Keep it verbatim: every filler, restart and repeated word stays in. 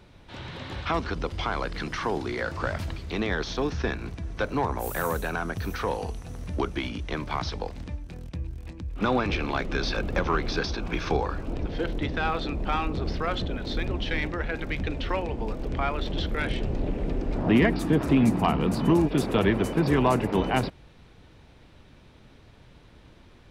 How could the pilot control the aircraft in air so thin that normal aerodynamic control would be impossible? No engine like this had ever existed before. The fifty thousand pounds of thrust in its single chamber had to be controllable at the pilot's discretion. The X fifteen pilots flew to study the physiological aspects